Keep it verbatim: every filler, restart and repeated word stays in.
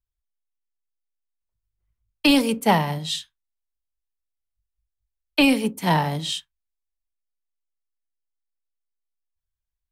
Héritage, héritage.